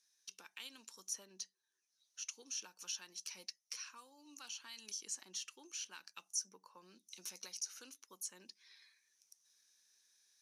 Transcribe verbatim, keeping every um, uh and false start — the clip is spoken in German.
bei einem Prozent Stromschlagwahrscheinlichkeit kaum wahrscheinlich ist, einen Stromschlag abzubekommen, im Vergleich zu fünf Prozent,